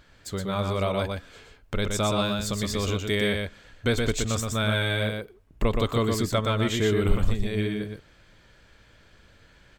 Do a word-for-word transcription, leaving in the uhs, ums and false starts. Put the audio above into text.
svoj názor, ale predsa len som myslel, že tie bezpečnostné protokoly sú tam na vyššej úrovni.